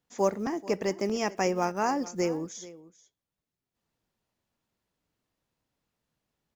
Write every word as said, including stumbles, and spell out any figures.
forma que pretenia apaivagar als déus.